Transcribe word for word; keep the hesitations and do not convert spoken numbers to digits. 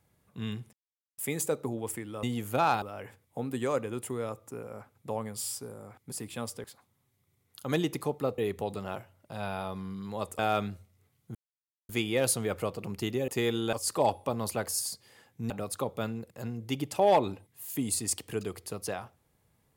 Mm. Finns det ett behov att fylla ny värld där? Om det gör det, då tror jag att uh, dagens uh, musiktjänster också. Ja, men lite kopplat i podden här. Um, och att um, V R som vi har pratat om tidigare till att skapa någon slags att skapa en, en digital fysisk produkt så att säga.